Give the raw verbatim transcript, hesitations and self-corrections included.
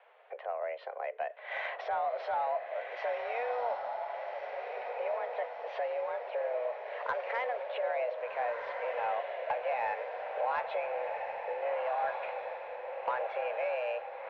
until recently. But so so so you you went to so you went through. I'm kind of curious because you know again watching New York on T V.